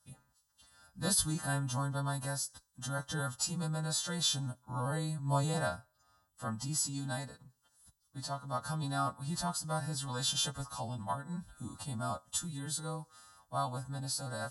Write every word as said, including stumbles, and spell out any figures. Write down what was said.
This week I am joined by my guest, Director of Team Administration, Rory Moyeda from D C United. We talk about coming out. He talks about his relationship with Colin Martin, who came out two years ago while with Minnesota